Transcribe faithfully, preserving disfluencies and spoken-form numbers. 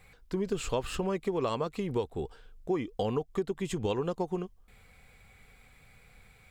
তুমি তো সবসময় কেবল আমাকেই বকো, কই অনঘকে তো কিছু বলো না কখনো?